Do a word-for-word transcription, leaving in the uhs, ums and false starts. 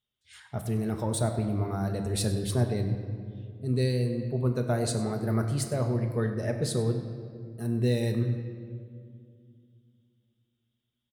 After nilang kausapin yung mga letter senders natin. And then, pupunta tayo sa mga dramatista who record the episode. And then,